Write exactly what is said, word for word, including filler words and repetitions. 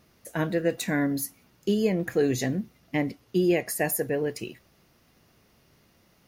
under the terms e-inclusion and e-accessibility.